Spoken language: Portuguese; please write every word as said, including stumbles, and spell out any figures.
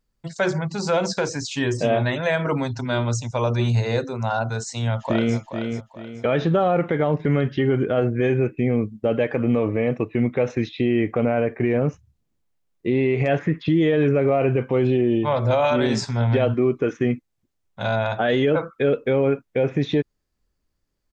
Faz muitos anos que eu assisti, assim, eu É, nem lembro muito mesmo, assim, falar do enredo, nada, assim, ó, sim. quase. Eu acho da hora pegar um filme antigo, às vezes, assim, uns da década de noventa, o filme que eu assisti quando eu era criança, e reassistir eles agora, depois de, Pô, da hora de, isso mesmo, de hein? adulto, assim. É, Aí eu, eu, eu, eu assisti.